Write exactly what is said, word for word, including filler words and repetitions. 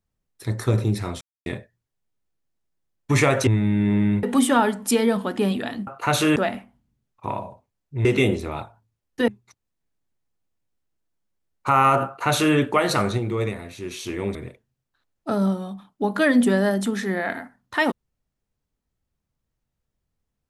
在客厅常出现，不需要接，嗯，不需要接任何电源。它是对好接电是吧？对，它它是观赏性多一点还是使用多一点？呃，我个人觉得就是它有